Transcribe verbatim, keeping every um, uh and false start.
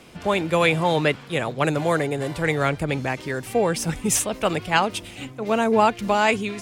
point going home at, you know, one in the morning and then turning around coming back here at four. So he slept on the couch. And when I walked by, he was